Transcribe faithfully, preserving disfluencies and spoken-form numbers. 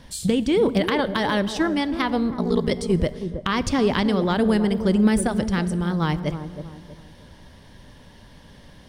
They do, and I don't. I, I'm sure men have them a little bit too. But I tell you, I know a lot of women, including myself, at times in my life, that